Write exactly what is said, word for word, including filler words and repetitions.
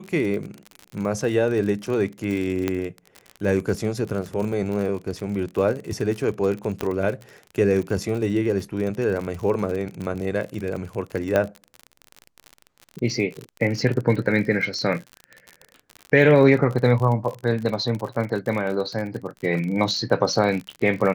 que más allá del hecho de que la educación se transforme en una educación virtual, es el hecho de poder controlar que la educación le llegue al estudiante de la mejor manera y de la mejor calidad. Y sí, en cierto punto también tienes razón. Pero yo creo que también juega un papel demasiado importante el tema del docente, porque no sé si te ha pasado en tu tiempo en la